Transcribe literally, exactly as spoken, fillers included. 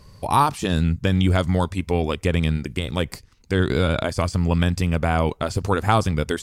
option, then you have more people like getting in the game. Like there, uh, I saw some lamenting about uh, supportive housing, that there's